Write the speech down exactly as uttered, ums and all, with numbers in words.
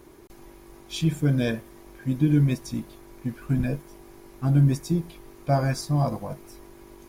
Chiffonnet, puis deux domestiques, puis Prunette, un domestique paraissant à droite.